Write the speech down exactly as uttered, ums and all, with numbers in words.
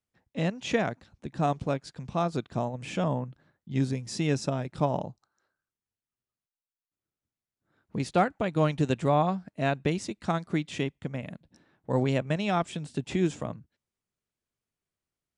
and check the complex composite column shown using C S I Call. We start by going to the Draw, Add Basic Concrete Shape command, where we have many options to choose from.